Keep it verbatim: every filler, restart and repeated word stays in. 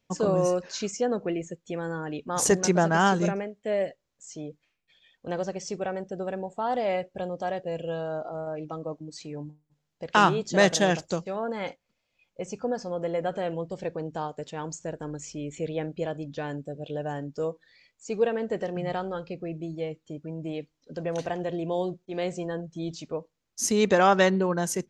O come si Penso ci siano quelli settimanali, ma una cosa che settimanali? sicuramente sì, una cosa che sicuramente dovremmo fare è prenotare per eh, il Van Gogh Museum, perché Ah, lì c'è la beh, certo. prenotazione e siccome sono delle date molto frequentate, cioè Amsterdam si, si riempirà di gente per l'evento, sicuramente termineranno anche quei biglietti, quindi dobbiamo prenderli molti mesi in anticipo. Sì, però avendo una settimana